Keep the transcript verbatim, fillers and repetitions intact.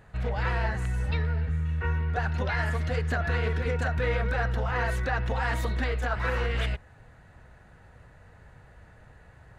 Ass. Beppo Ass und Peter B, Peter B und Beppo Ass, Beppo Ass und Peter B.